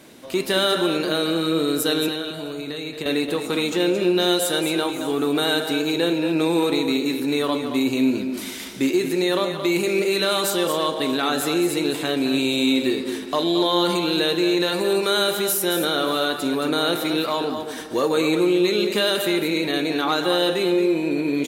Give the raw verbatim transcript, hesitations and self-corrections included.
كتاب أنزلناه إليك لتخرج الناس من الظلمات إلى النور بإذن ربهم بإذن ربهم إلى صراط العزيز الحميد الله الذي له ما في السماوات وما في الأرض وويل للكافرين من عذاب